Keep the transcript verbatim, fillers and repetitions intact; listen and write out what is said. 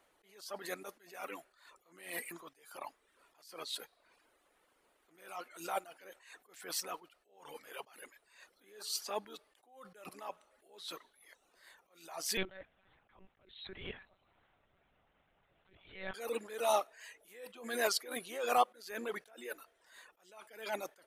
ये सब जन्नत में जा रहे हूँ, मैं इनको देख रहा हूँ हसरत से, तो मेरा अल्लाह ना करे कोई फैसला कुछ और हो मेरे बारे में। तो ये सब को डरना बहुत ज़रूरी है और लाजिम है, कंपल्सरी है। तो ये अगर मेरा ये जो मैंने अर्ज़ किया, ये अगर आपने जहन में बिठा लिया ना, अल्लाह करेगा ना